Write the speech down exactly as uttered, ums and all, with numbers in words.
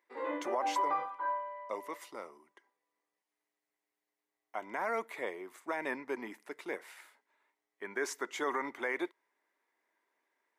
to watch them overflowed. A narrow cave ran in beneath the cliff. In this the children played it